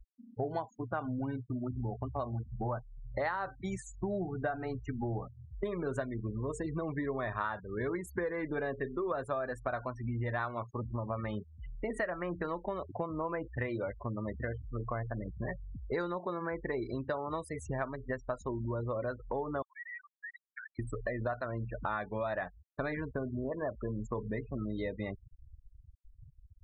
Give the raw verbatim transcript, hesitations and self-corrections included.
ou uma fruta muito, muito boa. Quando fala muito boa, é absurdamente boa. Sim, meus amigos, vocês não viram errado. Eu esperei durante duas horas para conseguir gerar uma fruta novamente. Sinceramente, eu não cronometrei, ó, cronometrei corretamente, né? Eu não cronometrei, então eu não sei se realmente já se passou duas horas ou não. Isso é exatamente agora. Também juntando dinheiro, né? Porque eu não sou besta, eu não ia vir aqui.